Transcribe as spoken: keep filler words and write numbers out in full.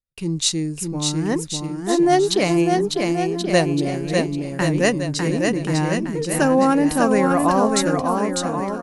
Can choose can one, choose one, and then Jane, and then Jane, then Mary, then Mary, and then Jane again, so on until they were all all